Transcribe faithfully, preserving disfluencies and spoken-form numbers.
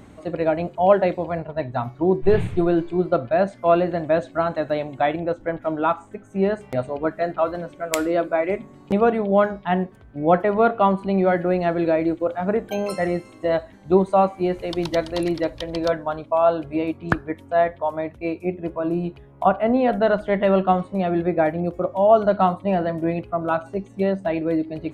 regarding all type of entrance exam. Through this you will choose the best college and best branch, as I am guiding the student from last six years. Yes, over ten thousand students already have guided. Whenever you want and whatever counseling you are doing, I will guide you for everything. That is uh, JUSA, C S A B, J A C Delhi, J A C Chandigarh, Manipal, V I T, BITSAT, COMEDK, E E E E, or any other state level counseling. I will be guiding you for all the counseling, as I am doing it from last six years. Sideways you can check